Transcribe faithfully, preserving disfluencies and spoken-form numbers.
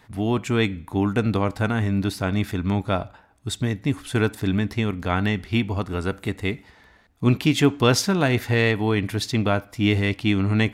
वो जो एक गोल्डन दौर था ना हिंदुस्तानी फ़िल्मों का, उसमें इतनी खूबसूरत फ़िल्में थीं और गाने भी बहुत गज़ब के थे। उनकी जो पर्सनल लाइफ है वो इंटरेस्टिंग बात ये है कि उन्होंने